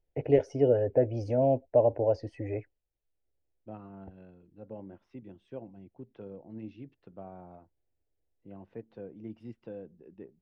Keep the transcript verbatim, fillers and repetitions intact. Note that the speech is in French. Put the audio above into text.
éclaircir euh, ta vision par rapport à ce sujet. Ben, euh, d'abord, merci, bien sûr. Ben, écoute, euh, en Égypte, bah, et en fait, euh, il existe euh, d- d-